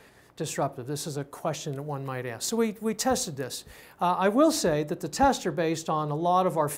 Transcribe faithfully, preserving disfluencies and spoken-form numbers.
disruptive? This is a question that one might ask. So we, we tested this. Uh, I will say that the tests are based on a lot of our